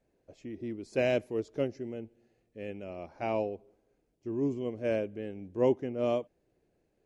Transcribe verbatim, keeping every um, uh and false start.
She, he was sad for his countrymen and uh, how Jerusalem had been broken up.